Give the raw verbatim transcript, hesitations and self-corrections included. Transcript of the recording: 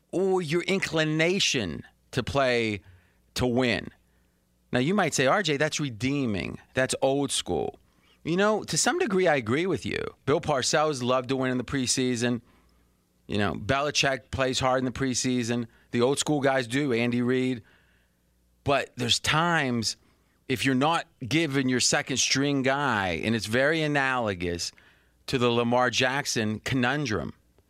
or your inclination to play to win. Now, you might say, R J, that's redeeming. That's old school. You know, to some degree, I agree with you. Bill Parcells loved to win in the preseason. You know, Belichick plays hard in the preseason. The old school guys do, Andy Reid. But there's times if you're not given your second string guy, and it's very analogous to the Lamar Jackson conundrum.